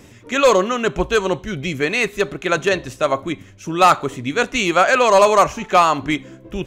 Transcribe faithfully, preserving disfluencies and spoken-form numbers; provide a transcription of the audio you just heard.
che loro non ne potevano più di Venezia perché la gente stava qui sull'acqua e si divertiva, e loro a lavorare sui campi tutto